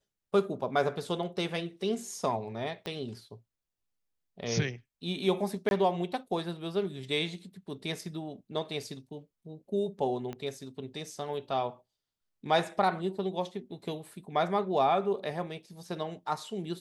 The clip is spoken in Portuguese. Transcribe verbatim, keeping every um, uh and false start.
foi culpa, mas a pessoa não teve a intenção, né? Tem isso. É, Sim. E, e eu consigo perdoar muita coisa dos meus amigos, desde que, tipo, tenha sido, não tenha sido por, por culpa ou não tenha sido por intenção e tal. Mas pra mim, o que eu não gosto, o que eu fico mais magoado é realmente você não assumir